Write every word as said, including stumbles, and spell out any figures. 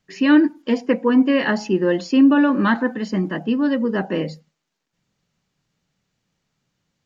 Este puente ha sido el símbolo más representativo de Budapest.